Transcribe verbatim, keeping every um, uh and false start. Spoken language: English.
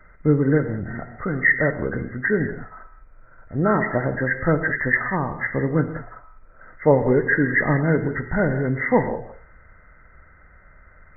We were living at Prince Edward in Virginia, and Master had just purchased his house for the winter, for which he was unable to pay in full.